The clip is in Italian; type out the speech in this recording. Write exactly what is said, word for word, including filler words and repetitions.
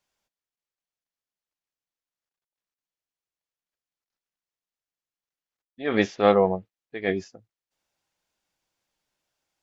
Io ho visto la Roma, te che hai visto?